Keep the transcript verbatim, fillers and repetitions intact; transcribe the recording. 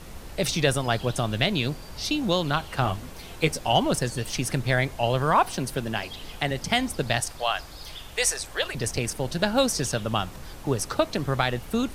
If she doesn't like what's on the menu, she will not come. It's almost as if she's comparing all of her options for the night and attends the best one. This is really distasteful to the hostess of the month, who has cooked and provided food